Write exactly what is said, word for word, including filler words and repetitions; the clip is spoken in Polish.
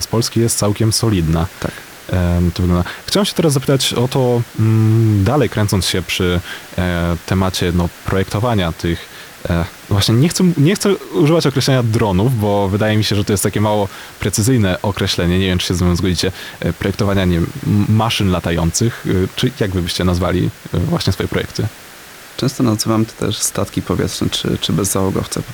z Polski jest całkiem solidna. Tak. To wygląda. Chciałem się teraz zapytać o to, dalej kręcąc się przy temacie no, projektowania tych, właśnie nie chcę, nie chcę używać określenia dronów, bo wydaje mi się, że to jest takie mało precyzyjne określenie, nie wiem, czy się ze mną zgodzicie, projektowania nie wiem, maszyn latających, czy jak wy byście nazwali właśnie swoje projekty? Często nazywam to też statki powietrzne, czy, czy bezzałogowce.